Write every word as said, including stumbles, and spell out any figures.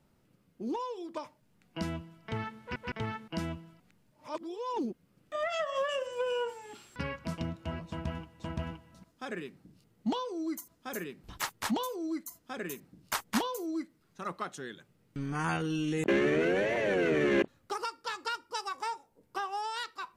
Lauta! Abu! Harry! Maui! Harry! Maui! Harry! Maui! Sano katsojille. Malli!